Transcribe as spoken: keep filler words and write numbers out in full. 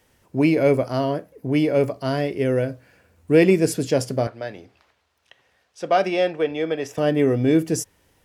We over our, we over I era. Really, this was just about money. So by the end, when Newman is finally removed to